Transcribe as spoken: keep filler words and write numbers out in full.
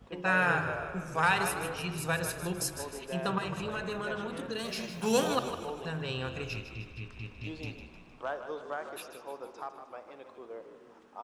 Tá com vários pedidos, vários fluxos, então vai vir uma demanda muito grande do online também, eu acredito.